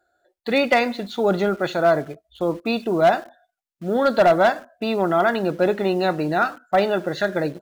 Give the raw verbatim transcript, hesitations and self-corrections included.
three times its original pressure ஆ இருக்கு. So P two மூணு தடவை P one ஆல நீங்க பெருக்குனீங்க அப்படினா final pressure கிடைக்கும்.